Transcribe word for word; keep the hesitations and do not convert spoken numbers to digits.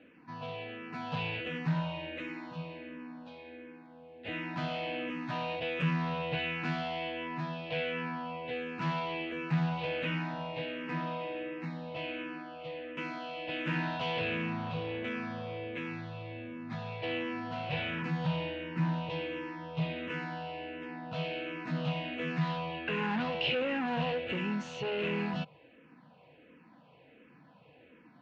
Say